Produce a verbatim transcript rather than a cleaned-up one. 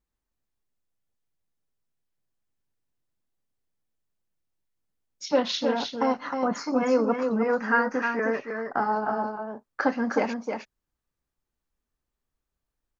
确实，哎，我去年有个朋友，他就是呃课程结束。